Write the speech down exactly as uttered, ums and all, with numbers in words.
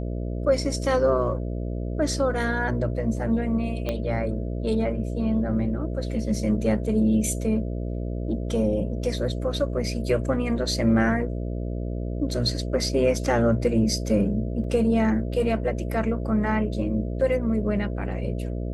pues he estado pues orando, pensando en ella y, y ella diciéndome, ¿no? Pues que se sentía triste y que, y que su esposo pues siguió poniéndose mal. Entonces pues sí he estado triste y quería, quería platicarlo con alguien. Tú eres muy buena para ello.